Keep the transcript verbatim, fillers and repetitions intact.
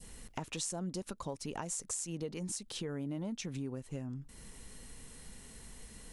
After some difficulty, I succeeded in securing an interview with him.